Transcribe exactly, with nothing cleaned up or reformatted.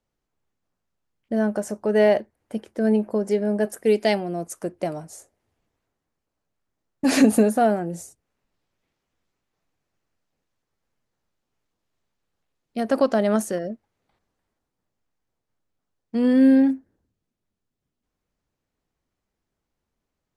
で、なんかそこで適当にこう自分が作りたいものを作ってます。そうそうなんです。やったことあります？うーん。